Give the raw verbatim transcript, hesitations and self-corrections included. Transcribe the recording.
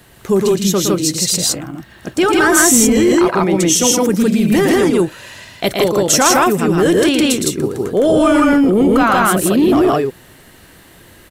på de, de sovjetiske kaserner. Og det er jo en meget snedig argumentation, fordi vi ved jo, at Gorbatjov jo har meddelt både Polen, Ungarn, forinden og jo